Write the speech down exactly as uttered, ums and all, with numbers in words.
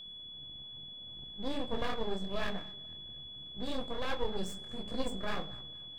being collabo with Rihanna, being collabo with Chris Brown.